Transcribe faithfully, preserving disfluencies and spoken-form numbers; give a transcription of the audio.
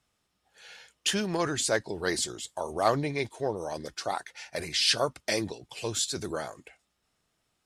Two motorcycle racers are rounding a corner on the track at a sharp angle close to the ground.